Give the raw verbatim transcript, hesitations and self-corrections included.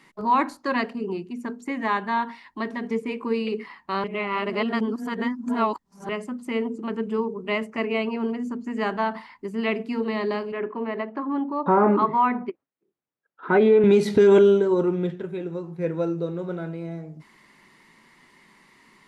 Awards तो रखेंगे कि सबसे ज्यादा, मतलब जैसे कोई ड्रेस अप सेंस, मतलब जो ड्रेस करके आएंगे उनमें से सबसे ज्यादा, जैसे लड़कियों में अलग लड़कों में अलग, तो हम उनको हाँ अवार्ड दे। हाँ, ये मिस फेयरवेल और मिस्टर फेयरवेल फेयरवेल दोनों बनाने हैं।